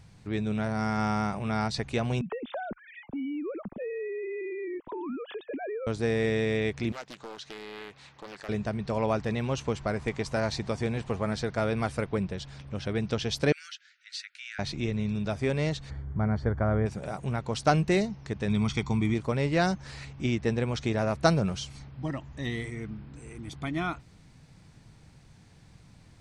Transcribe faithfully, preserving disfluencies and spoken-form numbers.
Viendo una, una sequía muy intensa. Los de climáticos que con el calentamiento global tenemos, pues parece que estas situaciones pues van a ser cada vez más frecuentes. Los eventos extremos en sequías y en inundaciones van a ser cada vez una constante que tendremos que convivir con ella y tendremos que ir adaptándonos. Bueno, eh, en España